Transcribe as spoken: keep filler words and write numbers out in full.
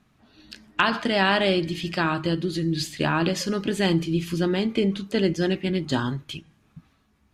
Altre aree edificate ad uso industriale sono presenti diffusamente in tutte le zone pianeggianti.